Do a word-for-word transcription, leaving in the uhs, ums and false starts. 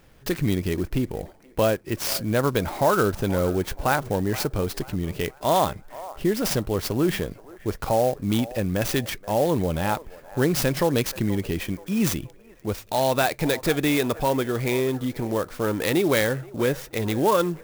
to communicate with people. But it's never been harder to know which platform you're supposed to communicate on. Here's a simpler solution. With call, meet, and message all in one app, RingCentral makes communication easy. With all that connectivity in the palm of your hand, you can work from anywhere with anyone.